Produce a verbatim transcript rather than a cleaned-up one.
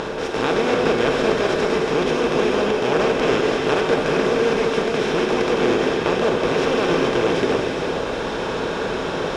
আমি একটা ব্যবসার কাছ থেকে প্রচুর পরিমাণে অর্ডার পেয়ে আর একটা দীর্ঘমেয়াদী চুক্তি সই করতে পেরে আমরা ভীষণ আনন্দিত হয়েছিলাম।